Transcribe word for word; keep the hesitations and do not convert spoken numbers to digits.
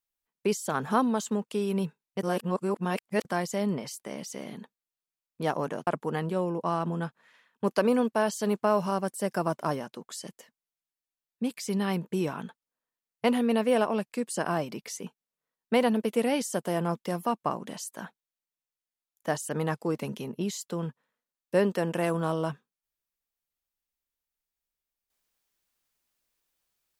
Pissaan hammasmukiini ja laikumaikkettaiseen nesteeseen. Ja odot arpunen jouluaamuna, mutta minun päässäni pauhaavat sekavat ajatukset. Miksi näin pian? Enhän minä vielä ole kypsä äidiksi. Meidänhän piti reissata ja nauttia vapaudesta. Tässä minä kuitenkin istun, pöntön reunalla.